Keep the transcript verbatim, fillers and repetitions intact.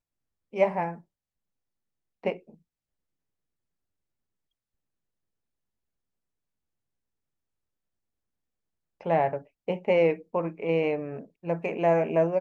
Y ajá, te, claro. Este, por, em, lo que, la, la duda